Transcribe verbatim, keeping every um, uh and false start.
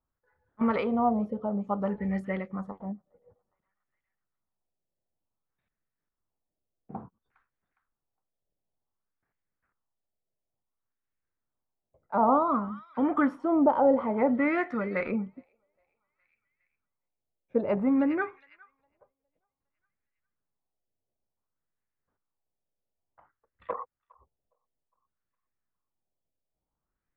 أمال إيه نوع الموسيقى المفضل بالنسبة لك مثلا؟ آه، أم كلثوم بقى والحاجات ديت ولا إيه؟ في القديم منه؟